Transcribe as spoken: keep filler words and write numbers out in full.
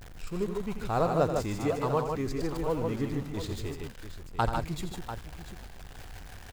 শুনে খুবই খারাপ লাগছে যে আমার টেস্টের ফল নেগেটিভ এসেছে। আর কি কিছু